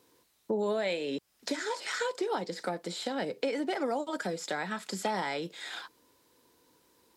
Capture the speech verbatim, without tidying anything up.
Boy, how, how do I describe this show? It is a bit of a roller coaster, I have to say.